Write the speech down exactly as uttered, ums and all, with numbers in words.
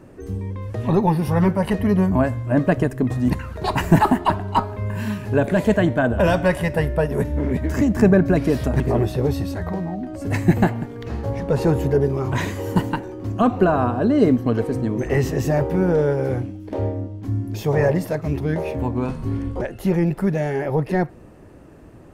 Donc on joue sur la même plaquette tous les deux. Ouais, la même plaquette comme tu dis. La plaquette iPad. La plaquette iPad, oui. oui. Très très belle plaquette. Ah mais c'est vrai, c'est cinq ans, non? Je suis passé au-dessus de la baignoire. Hop là, allez, on a déjà fait ce niveau. C'est un peu euh, surréaliste là comme truc. Pourquoi? Bah, tirer une queue d'un requin.